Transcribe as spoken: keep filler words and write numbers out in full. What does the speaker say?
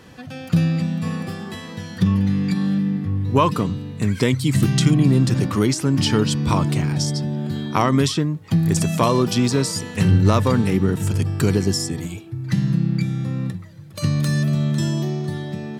Welcome, and thank you for tuning into the Graceland Church podcast. Our mission is to follow Jesus and love our neighbor for the good of the city.